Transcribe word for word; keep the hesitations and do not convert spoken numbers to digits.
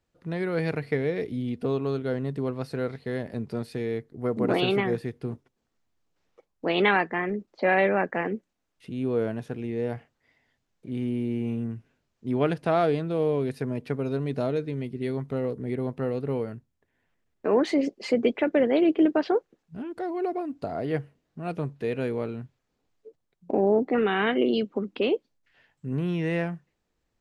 negro es R G B y todo lo del gabinete igual va a ser R G B, entonces voy a poder hacer eso que Buena, decís tú. buena, bacán. Se va a ver bacán. Sí, weón, esa es la idea. Y igual estaba viendo que se me echó a perder mi tablet y me quería comprar, me quiero comprar otro, weón. Oh, se, se te echó a perder, ¿y qué le pasó? Ah, cagó la pantalla. Una tontera igual. Oh, qué mal, ¿y por qué? Ni idea.